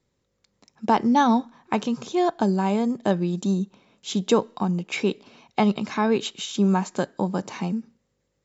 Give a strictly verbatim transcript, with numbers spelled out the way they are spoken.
but now I can kill a lion already she joked on the trait and courage she mustered over time